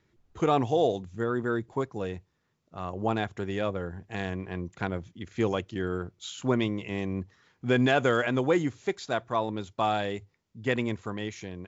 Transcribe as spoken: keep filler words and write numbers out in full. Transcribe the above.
put on hold very, very quickly, uh, one after the other, and and kind of you feel like you're swimming in the nether. And the way you fix that problem is by getting information